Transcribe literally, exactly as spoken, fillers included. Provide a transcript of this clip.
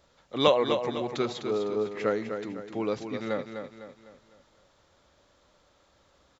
A lot of the promoters were trying to pull us in lah.